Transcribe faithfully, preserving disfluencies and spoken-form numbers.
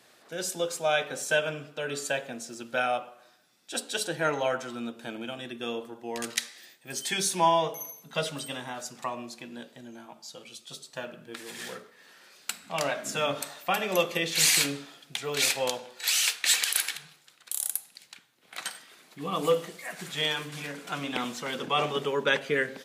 This looks like a seven thirty-seconds is about just, just a hair larger than the pin. We don't need to go overboard. If it's too small, the customer's going to have some problems getting it in and out. So just, just a tad bit bigger will work. Alright, so finding a location to drill your hole. You want to look at the jamb here, I mean, I'm sorry, the bottom of the door back here.